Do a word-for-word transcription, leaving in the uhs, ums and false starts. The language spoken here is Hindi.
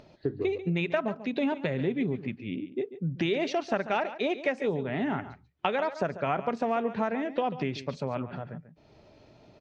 कि नेता भक्ति तो यहाँ पहले भी होती थी, देश और सरकार एक कैसे हो गए हैं आज? अगर आप सरकार पर सवाल उठा रहे हैं तो आप देश पर सवाल उठा रहे हैं।